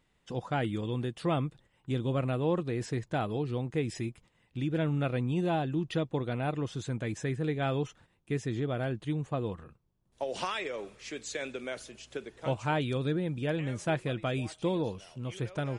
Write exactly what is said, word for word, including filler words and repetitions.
Ohio, donde Trump y el gobernador de ese estado, John Kasich, libran una reñida lucha por ganar los sesenta y seis delegados que se llevará el triunfador. Ohio debe enviar el mensaje al país. Todos nos están